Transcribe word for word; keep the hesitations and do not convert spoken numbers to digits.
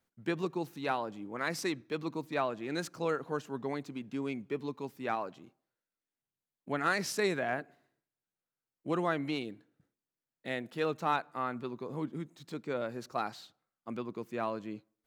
biblical theology. When I say biblical theology, in this course we're going to be doing biblical theology. When I say that, what do I mean? And Caleb taught on biblical, who, who took uh, his class on biblical theology